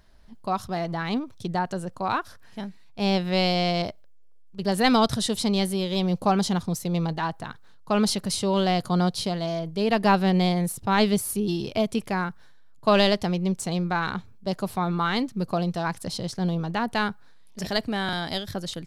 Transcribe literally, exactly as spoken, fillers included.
כוח בידיים, כי דאטה זה כוח. כן. ובגלל זה מאוד חשוב שנהיה זהירים עם כל מה שאנחנו עושים עם הדאטה. כל מה שקשור לעקרונות של data governance, privacy, אתיקה, כל אלה תמיד נמצאים ב-back of our mind, בכל אינטראקציה שיש לנו עם הדאטה. זה חלק מהערך הזה של